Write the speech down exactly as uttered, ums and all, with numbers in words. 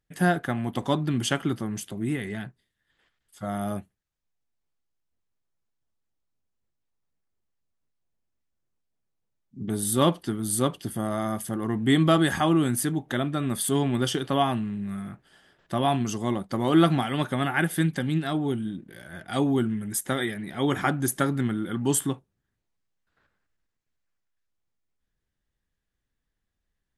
كان متقدم بشكل ط- مش طبيعي يعني. ف بالظبط بالظبط ف... فالاوروبيين بقى بيحاولوا ينسبوا الكلام ده لنفسهم، وده شيء طبعا طبعا مش غلط. طب اقول لك معلومه كمان، عارف انت مين اول اول من است... يعني اول حد استخدم ال- البوصله؟